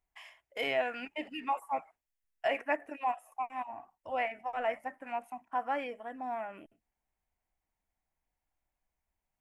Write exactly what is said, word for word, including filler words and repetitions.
Et euh, mais vraiment sans, exactement sans, ouais, voilà, exactement, son travail est vraiment, euh,